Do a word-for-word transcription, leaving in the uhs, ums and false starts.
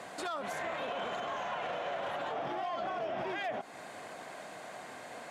Jumps.